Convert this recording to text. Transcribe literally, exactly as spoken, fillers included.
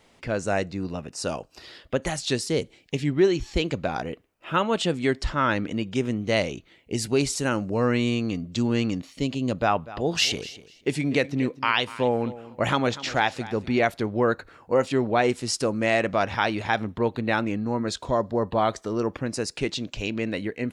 because I do love it so. But that's just it. If you really think about it, how much of your time in a given day is wasted on worrying and doing and thinking about bullshit? If you can get the new iPhone, or how much traffic there'll be after work, or if your wife is still mad about how you haven't broken down the enormous cardboard box the Little Princess kitchen came in that your